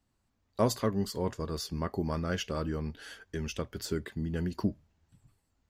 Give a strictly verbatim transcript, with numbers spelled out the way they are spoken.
Austragungsort war das Mako Manai Stadion im Stadtbezirk Minami-ku.